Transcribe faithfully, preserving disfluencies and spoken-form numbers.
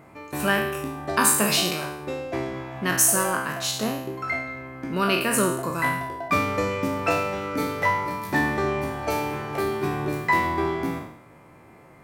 Flek a strašidla. Napsala a čte Monika Zoubková.